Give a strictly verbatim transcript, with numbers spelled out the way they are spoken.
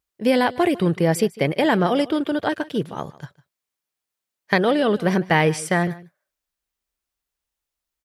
Vielä pari tuntia sitten elämä oli tuntunut aika kivalta. Hän oli ollut vähän päissään.